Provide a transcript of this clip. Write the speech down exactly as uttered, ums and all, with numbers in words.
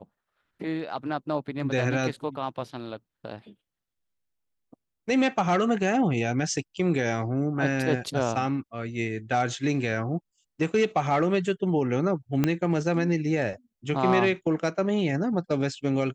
फिर अपना अपना ओपिनियन बताना देहरा किसको कहाँ पसंद लगता है। नहीं, मैं पहाड़ों में गया हूँ यार, मैं सिक्किम गया हूँ, अच्छा मैं अच्छा। असम अ, ये दार्जिलिंग गया हूँ। देखो ये पहाड़ों में जो तुम बोल रहे हो ना, घूमने का मजा मैंने लिया है, जो कि मेरे हाँ कोलकाता में ही है ना, मतलब वेस्ट बंगाल